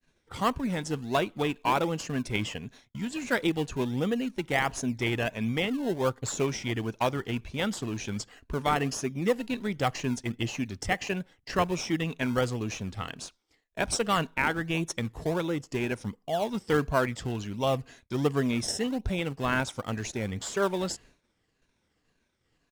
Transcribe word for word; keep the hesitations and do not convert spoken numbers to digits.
comprehensive, lightweight auto instrumentation, users are able to eliminate the gaps in data and manual work associated with other A P M solutions, providing significant reductions in issue detection, troubleshooting, and resolution times. Epsagon aggregates and correlates data from all the third-party tools you love, delivering a single pane of glass for understanding serverless,